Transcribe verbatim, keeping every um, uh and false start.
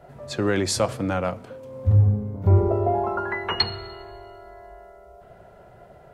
to really soften that up.